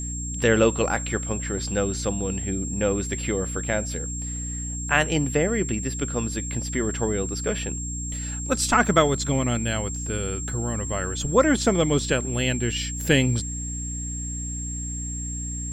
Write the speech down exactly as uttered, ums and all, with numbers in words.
their local acupuncturist knows someone who knows the cure for cancer. And invariably, this becomes a conspiratorial discussion. Let's talk about what's going on now with the coronavirus. What are some of the most outlandish things?